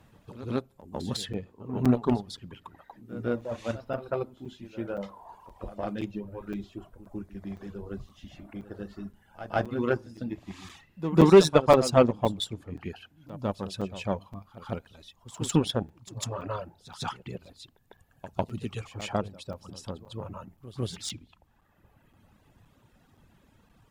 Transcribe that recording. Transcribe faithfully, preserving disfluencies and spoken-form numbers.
غلط او مسح هم نه کوم مسح بالکل د افغانستان خلک پوښي چې دا پخوانی جمهور رئیس په کور کې دی د ورځې چې شي کې کده چې عادي ورځ څنګه کېږي د ورځې د خاص حال خو مصروف ډیر د افغانستان شاوخوا خلک راځي خصوصا ځوانان سخت ډیر راځي او په دې ډیر خوشاله چې د افغانستان ځوانان روزل شوي